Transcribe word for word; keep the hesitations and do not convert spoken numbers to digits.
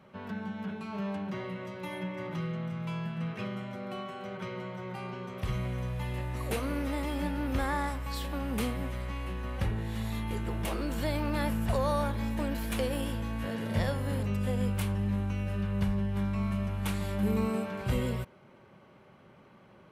One million miles from you, you're the one thing I thought would fade, but every day you repeat.